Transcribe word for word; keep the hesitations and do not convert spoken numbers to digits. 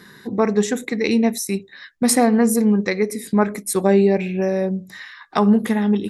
برضه أشوف كده إيه نفسي، مثلا أنزل منتجاتي في ماركت صغير، آه، أو ممكن أعمل